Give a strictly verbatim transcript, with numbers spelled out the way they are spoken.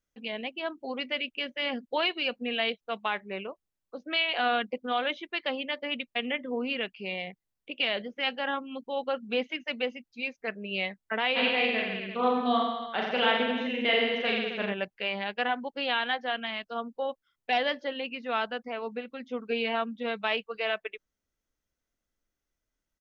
गया है ना कि हम पूरी तरीके से कोई भी अपनी लाइफ का पार्ट ले लो, उसमें टेक्नोलॉजी पे कहीं ना कहीं डिपेंडेंट हो ही रखे हैं। ठीक है, जैसे अगर हमको अगर बेसिक से बेसिक चीज करनी है, पढ़ाई लिखाई करनी है, तो हम अ, आजकल आर्टिफिशियल इंटेलिजेंस का यूज करने लग गए हैं। अगर हमको कहीं आना जाना है तो हमको पैदल चलने की जो आदत है वो बिल्कुल छूट गई है, हम जो है बाइक वगैरह पे